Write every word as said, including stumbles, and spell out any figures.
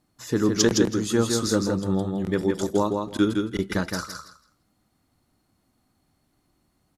fait l'objet de plusieurs sous-amendements numéros trois, deux et quatre.